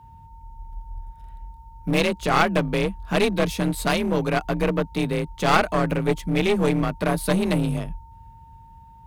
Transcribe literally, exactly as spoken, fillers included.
ਮੇਰੇ ਚਾਰ ਡੱਬੇ ਹਰੀ ਦਰਸ਼ਨ ਸਾਈਂ ਮੋਗਰਾ ਅਗਰਬੱਤੀ ਦੇ ਚਾਰ ਆਰਡਰ ਵਿੱਚ ਮਿਲੀ ਹੋਈ ਮਾਤਰਾ ਸਹੀ ਨਹੀਂ ਹੈ।